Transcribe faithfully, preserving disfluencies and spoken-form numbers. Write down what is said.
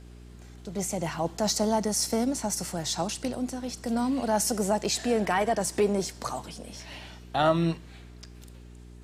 Du bist ja der Hauptdarsteller des Films. Hast du vorher Schauspielunterricht genommen oder hast du gesagt, ich spiele einen Geiger, das bin ich, brauche ich nicht? Ähm,